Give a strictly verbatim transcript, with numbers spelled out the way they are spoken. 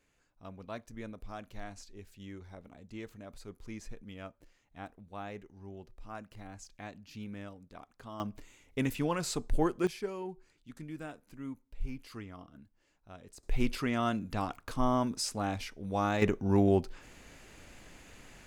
um, would like to be on the podcast, if you have an idea for an episode, please hit me up at wideruledpodcast at gmail dot com. And if you want to support the show, you can do that through Patreon. Uh, it's patreon dot com slash wide ruled.